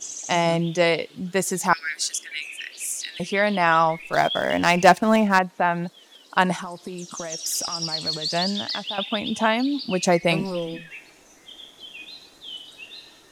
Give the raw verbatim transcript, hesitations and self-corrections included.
And uh, this is how I was just going to exist in the here and now forever. And I definitely had some unhealthy grips on my religion at that point in time, which I think... Mm-hmm.